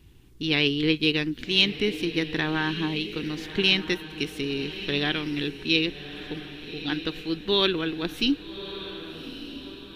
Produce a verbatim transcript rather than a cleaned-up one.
y ahí le llegan clientes y ella trabaja ahí con los clientes que se fregaron el pie jugando fútbol o algo así.